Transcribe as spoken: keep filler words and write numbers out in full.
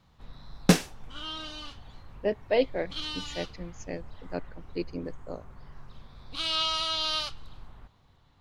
"That baker," he said to himself, without completing the thought.